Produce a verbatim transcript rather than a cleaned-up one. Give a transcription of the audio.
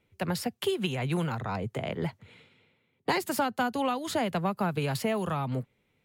heittämässä kiviä junaraiteille. Näistä saattaa tulla useita vakavia seuraamuksia.